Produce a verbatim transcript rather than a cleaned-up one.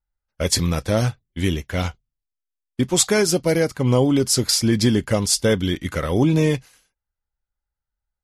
а темнота велика. И пускай за порядком на улицах следили констебли и караульные,